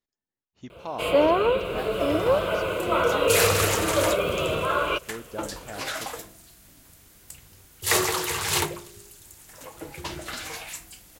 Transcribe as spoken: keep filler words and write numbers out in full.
He paused and stared down the path quickly.